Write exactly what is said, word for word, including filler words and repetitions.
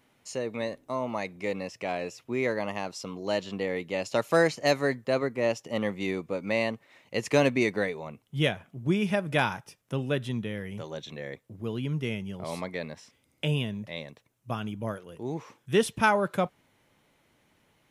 segment. Oh my goodness, guys. We are going to have some legendary guests. Our first ever double guest interview, but man, it's going to be a great one. Yeah, we have got the legendary, the legendary William Daniels. Oh my goodness. And, and Bonnie Bartlett. Oof. This power couple